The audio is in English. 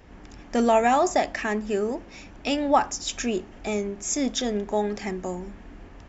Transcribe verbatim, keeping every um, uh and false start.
The Laurels At Cairnhill Eng Watt Street and Ci Zheng Gong Temple